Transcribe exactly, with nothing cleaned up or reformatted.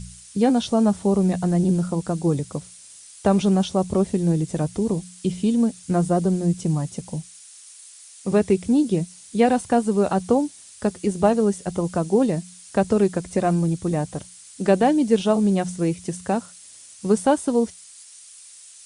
Я нашла на форуме анонимных алкоголиков. Там же нашла профильную литературу и фильмы на заданную тематику. В этой книге я рассказываю о том, как избавилась от алкоголя, который, как тиран-манипулятор, годами держал меня в своих тисках, высасывал